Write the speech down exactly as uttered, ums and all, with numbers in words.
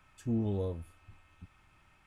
tool of